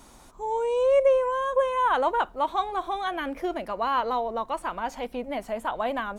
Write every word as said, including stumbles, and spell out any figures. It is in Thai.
หุยดีมากเลยอะแล้วแบบแล้วห้องแล้วห้องอันนั้นคือเหมือนกับว่าเราเราก็สามารถใช้ฟิตเนสใช้สระว่ายน้